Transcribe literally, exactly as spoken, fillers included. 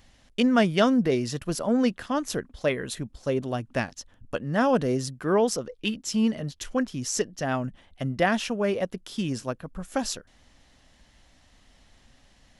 In my young days, it was only concert players who played like that, but nowadays girls of eighteen and twenty sit down and dash away at the keys like a professor.